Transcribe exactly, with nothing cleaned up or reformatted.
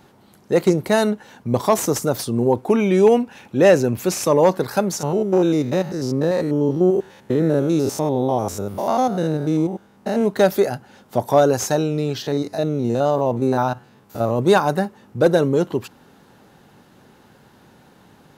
لكن كان مخصص نفسه ان هو كل يوم لازم في الصلوات الخمسه هو اللي يجهز ماء الوضوء للنبي صلى الله عليه وسلم. فأراد النبي ان يكافئه فقال سلني شيئا يا ربيعه. فربيعه ده بدل ما يطلب